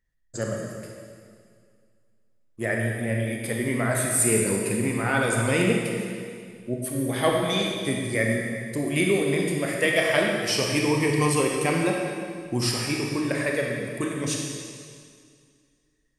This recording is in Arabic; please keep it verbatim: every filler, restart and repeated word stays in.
زمانك. يعني يعني اتكلمي معاه في الزياده، واتكلمي معاه على زمايلك، وف- وحاولي ت- يعني تقولي له ان انت محتاجه حل، اشرحي له وجهه نظرك كامله، واشرحي له كل حاجه بكل مشكله.